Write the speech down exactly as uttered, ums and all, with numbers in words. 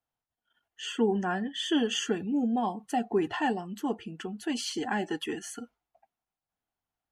鼠男是水木茂在鬼太郎作品中最喜爱的角色。